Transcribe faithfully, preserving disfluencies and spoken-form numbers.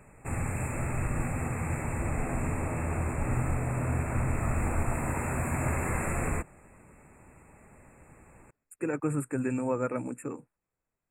Es que la cosa es que el Denuvo agarra mucho